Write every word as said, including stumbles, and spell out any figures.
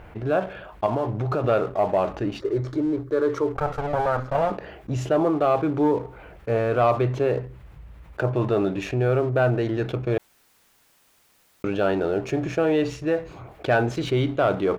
Ama bu kadar abartı işte etkinliklere çok katılmalar falan İslam'ın da abi bu e, rağbete kapıldığını düşünüyorum. Ben de İlle Top duracağına inanıyorum. Çünkü şu an U F C'de kendisi şey iddia ediyor.